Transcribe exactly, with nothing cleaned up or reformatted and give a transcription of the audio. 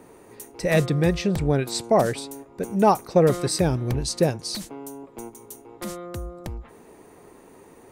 to add dimensions when it's sparse, but not clutter up the sound when it's dense.